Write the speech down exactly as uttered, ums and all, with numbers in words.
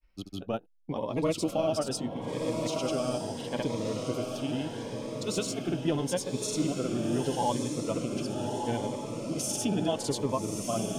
but well, I went so far as to an extra captain or pivot three. Just, just it could be on set and see what the real quality of production is. Yeah, we seem not to sort of the final